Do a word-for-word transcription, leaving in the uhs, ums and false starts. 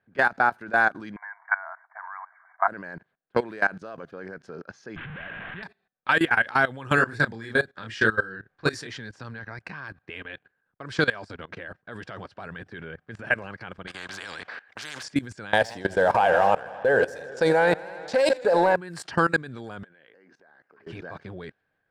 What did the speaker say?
gap after that leading into uh, Spider-Man totally adds up. I feel like that's a, a safe bet. Yeah, I, yeah, I one hundred percent believe it. I'm sure PlayStation and Insomniac are like, God damn it. But I'm sure they also don't care. Everybody's talking about Spider-Man two today. It's the headline of Kind of Funny Games Daily. James Stevenson, I ask you, is there a higher honor? There isn't. So, you know, take the lemons, turn them into lemonade. Exactly. I can't exactly. fucking wait.